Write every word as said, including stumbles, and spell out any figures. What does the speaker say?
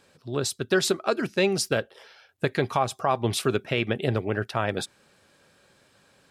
the list. But there's some other things that, that can cause problems for the pavement in the wintertime.